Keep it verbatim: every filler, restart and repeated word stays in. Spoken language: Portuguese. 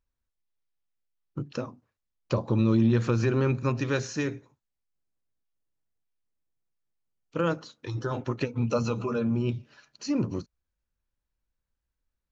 Então, tal como não iria fazer mesmo que não tivesse seco. Pronto, então porque é que me estás a pôr a mim? Sim,